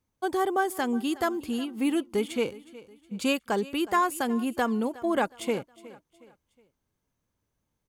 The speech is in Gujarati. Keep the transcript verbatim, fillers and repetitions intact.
ધર્મ સંગીતમથી વિરુદ્ધ છે, જે કલ્પિતા સંગીતમનું પૂરક છે.